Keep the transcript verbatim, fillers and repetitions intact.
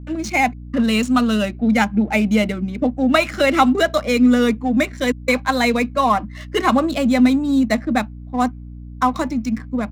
มึงแชร์ Pinterest มาเลย กูอยากดูไอเดียเดี๋ยวนี้ เพราะกูไม่เคยทำเพื่อตัวเองเลย กูไม่เคยเซฟอะไรไว้ก่อน คือถามว่ามีไอเดียไหม มี แต่คือแบบพอเอาเข้าจริง ๆ คือแบบ